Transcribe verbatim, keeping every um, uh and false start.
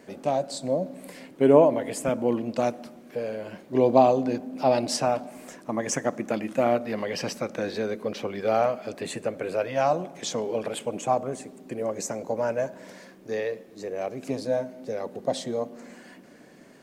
veritats, no? Però amb aquesta voluntat global d'avançar amb aquesta capitalitat i amb aquesta estratègia de consolidar el teixit empresarial, que sou els responsables, si teniu aquesta encomana, de generar riquesa, generar ocupació